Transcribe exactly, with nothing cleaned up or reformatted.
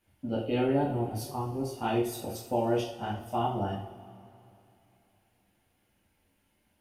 The area known as Congress Heights was forest and farmland.